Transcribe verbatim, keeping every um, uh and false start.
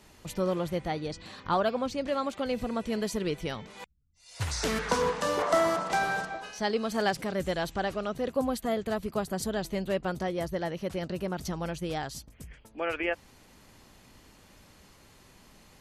todos los detalles. Ahora, como siempre, vamos con la información de servicio. Salimos a las carreteras para conocer cómo está el tráfico a estas horas. Centro de pantallas de la D G T. Enrique Marchán, buenos días. Buenos días.